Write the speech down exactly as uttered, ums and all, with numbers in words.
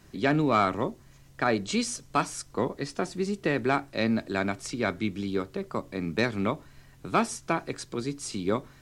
januaro kai gis Pasco estas visitebla en la Nazia Biblioteco en Berno vasta exposizio